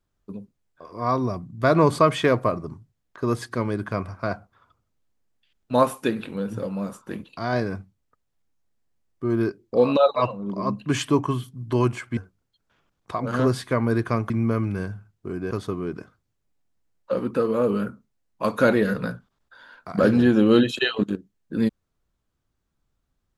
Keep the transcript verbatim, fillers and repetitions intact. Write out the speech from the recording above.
Valla ben olsam şey yapardım. Klasik Amerikan. Ha. Mustang mesela, Mustang. Aynen. Böyle Onlardan alt- alırdım. altmış dokuz Dodge bir. Tam Aha. klasik Amerikan bilmem ne. Böyle kasa böyle. Tabii tabii abi. Akar yani. Aynen. Bence de böyle şey olacak.